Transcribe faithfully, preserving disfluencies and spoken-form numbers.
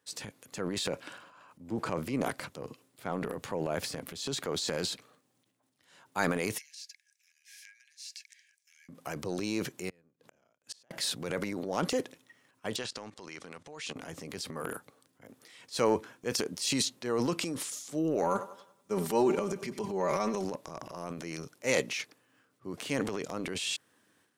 T- Teresa Bukovinak, the founder of Pro-Life San Francisco, says, I'm an atheist, feminist. I believe in uh, sex, whatever you want it. I just don't believe in abortion. I think it's murder. Right? So it's a, she's they're looking for the vote of the people who are on the uh, on the edge, who can't really understand